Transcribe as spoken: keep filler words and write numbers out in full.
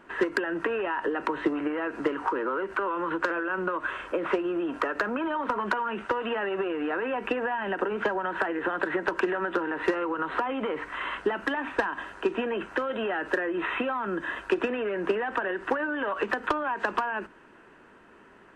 se plantea la posibilidad del juego. De esto vamos a estar hablando enseguidita. También le vamos a contar una historia de Bedia. Bedia queda en la provincia de Buenos Aires, son unos trescientos kilómetros de la ciudad de Buenos Aires. La plaza que tiene historia, tradición, que tiene identidad para el pueblo, está toda tapada